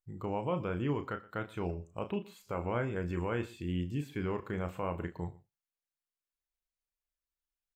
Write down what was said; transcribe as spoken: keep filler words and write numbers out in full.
Голова давила, как котел, а тут вставай, одевайся и иди с ведеркой на фабрику.